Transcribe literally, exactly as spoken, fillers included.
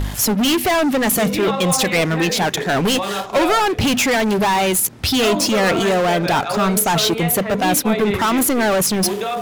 So we found Vanessa through Instagram and reached out to her. We over on Patreon, you guys, P A T R E O N dot com slash you can sip with us. We've been promising our listeners